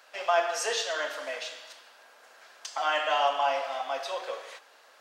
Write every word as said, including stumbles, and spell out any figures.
My positioner information on uh, my, uh, my tool code.